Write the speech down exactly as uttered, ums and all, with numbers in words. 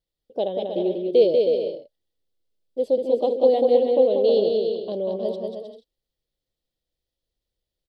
からねって言って、で、そっちの学校辞める頃に、あの、